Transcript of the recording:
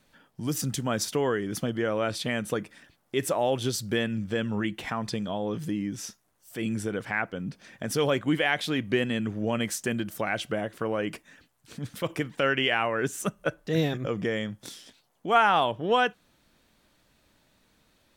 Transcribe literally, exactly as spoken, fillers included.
listen to my story. This might be our last chance. Like, it's all just been them recounting all of these things that have happened. And so, like, we've actually been in one extended flashback for, like, fucking thirty hours Damn. of game. Wow. What?